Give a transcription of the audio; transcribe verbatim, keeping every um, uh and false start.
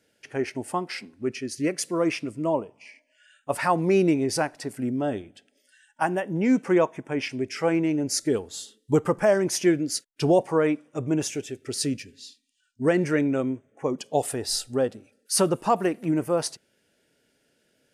educational function, which is the exploration of knowledge, of how meaning is actively made, and that new preoccupation with training and skills. We're preparing students to operate administrative procedures, rendering them, quote, office ready. So the public university